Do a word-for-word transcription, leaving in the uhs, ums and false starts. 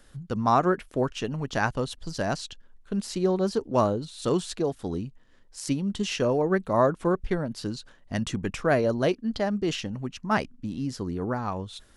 The moderate fortune which Athos possessed, concealed as it was so skilfully, seemed to show a regard for appearances and to betray a latent ambition which might be easily aroused.